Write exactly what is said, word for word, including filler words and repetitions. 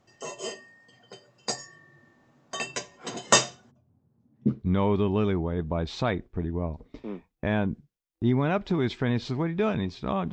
know the Lily Wave by sight pretty well. Mm. And he went up to his friend. He says, "What are you doing?" He said, "Oh,